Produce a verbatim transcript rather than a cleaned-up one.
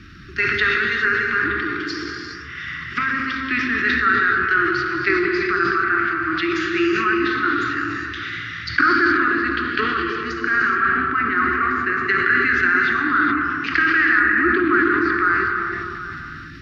O tempo de aprendizagem para todos. Várias instituições estão adaptando os conteúdos para a plataforma de ensino à distância. Professores e tutores buscarão acompanhar o processo de aprendizagem online e caberá muito mais aos pais